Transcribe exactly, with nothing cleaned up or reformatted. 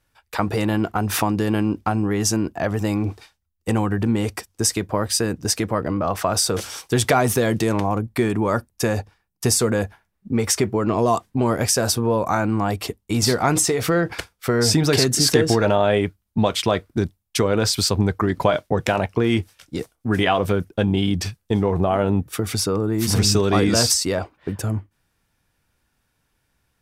campaigning and funding and, and raising everything in order to make the skate parks, uh, the skate park in Belfast. So there's guys there doing a lot of good work to to sort of make skateboarding a lot more accessible and like easier and safer for Seems like kids. Skateboard and I, much like the Joyless, was something that grew quite organically, yeah, really out of a, a need in Northern Ireland for facilities, for facilities, outlets, yeah, big time.